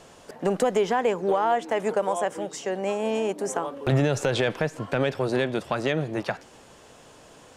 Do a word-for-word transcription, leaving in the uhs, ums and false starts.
Donc toi déjà, les rouages, tu as vu comment ça fonctionnait et tout ça? L'idée d'un stagiaire presse, c'est de permettre aux élèves de troisième d'écarter